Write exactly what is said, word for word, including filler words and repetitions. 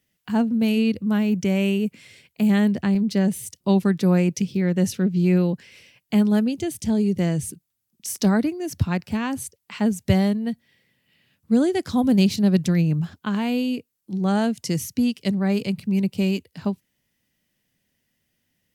have made my day, and I'm just overjoyed to hear this review. And let me just tell you this, starting this podcast has been really the culmination of a dream. I love to speak and write and communicate. Hope